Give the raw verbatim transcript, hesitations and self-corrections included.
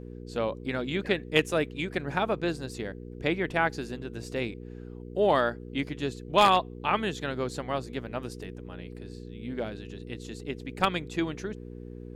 So, you know, you can, it's like you can have a business here, pay your taxes into the state, or you could just, well, I'm just going to go somewhere else and give another state the money because you guys are just, it's just, it's becoming too intrusive.